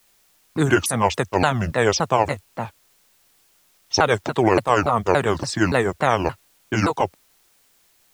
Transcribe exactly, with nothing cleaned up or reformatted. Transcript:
Yhdeksän astetta lämmintä ja sataa vettä. Sadetta tulee taivaan täydeltä siellä ja täällä, ja joka